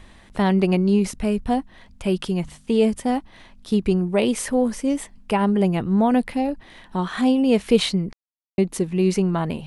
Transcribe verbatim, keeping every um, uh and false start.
Founding a newspaper, taking a theatre, keeping racehorses, gambling at Monaco are highly efficient modes of losing money.